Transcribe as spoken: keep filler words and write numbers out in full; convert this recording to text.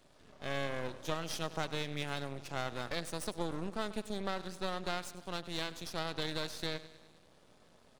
جانشون فدای میهنمون کردن. احساس غرور میکنم که توی این مدرسه دارم درس میخونم که یه همچین شهادایی داشته.